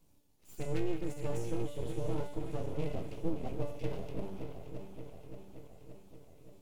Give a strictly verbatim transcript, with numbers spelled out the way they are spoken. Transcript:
Ces manifestations sont souvent accompagnées d'un trouble à l'orchestre.